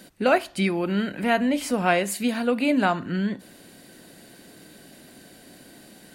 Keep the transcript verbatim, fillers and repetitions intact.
Leuchtdioden werden nicht so heiß wie Halogenlampen.